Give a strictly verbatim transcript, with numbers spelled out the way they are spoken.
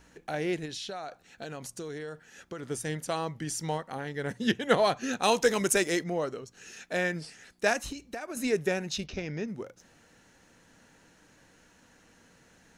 I hit his shot and I'm still here, but at the same time, be smart. I ain't gonna, you know, I, I don't think I'm gonna take eight more of those. And that he, that was the advantage he came in with.